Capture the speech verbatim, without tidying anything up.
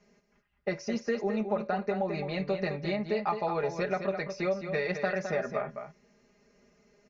Existe un importante movimiento tendiente a favorecer la protección de esta reserva.